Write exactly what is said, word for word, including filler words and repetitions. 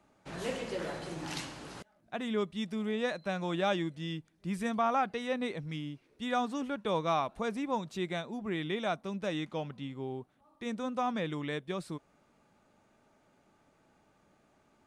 အဲ့ဒီလိုပြည်သူတွေရဲ့အတန်ကိုရယူပြီးဒီဇင်ဘာလတရက်နေ့အမီပြည်ထောင်စုလွှတ်တော်ကဖွဲ့စည်းပုံအခြေခံဥပဒေလေးလာသုံးသပ်ရေးကော်မတီကိုတင်သွင်းသွားမယ်လို့လည်းပြောဆို